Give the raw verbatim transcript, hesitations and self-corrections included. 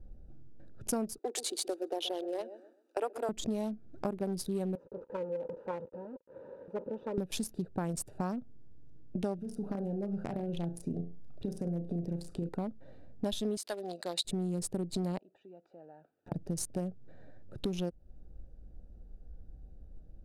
Chcąc uczcić to wydarzenie, rokrocznie organizujemy spotkanie otwarte. Zapraszamy wszystkich Państwa do wysłuchania nowych aranżacji piosenek Gintrowskiego. Naszymi stałymi gośćmi jest rodzina i przyjaciele artysty, którzy